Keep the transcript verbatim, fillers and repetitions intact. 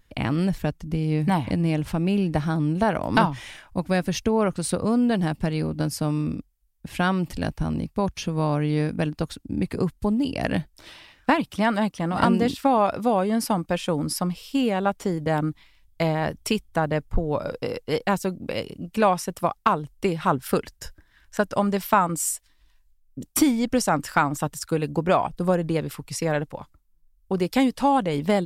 än, för att det är ju Nej. en hel familj det handlar om. Ja. Och vad jag förstår också, så under den här perioden som fram till att han gick bort, så var det ju väldigt också mycket upp och ner. Verkligen, verkligen. Och Men... Anders var, var ju en sån person som hela tiden eh, tittade på, eh, alltså glaset var alltid halvfullt. Så att om det fanns tio procent chans att det skulle gå bra, då var det det vi fokuserade på. Och det kan ju ta dig väldigt